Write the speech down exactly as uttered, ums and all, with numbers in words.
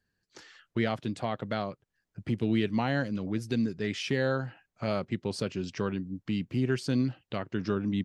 We often talk about the people we admire and the wisdom that they share. Uh, people such as Jordan B. Peterson, Doctor Jordan B.